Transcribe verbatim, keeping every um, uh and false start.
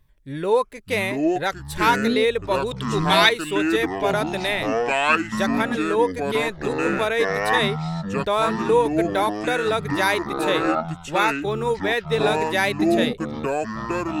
लोककेँ रक्षाक लेल बहुत उपाय सोचय पड़त ने। जखन लोककेँ दुःख पड़ैत छै तऽ लोक डॉक्टर लग जाइत छै वा कोनो वैद्य लग जाइत छै।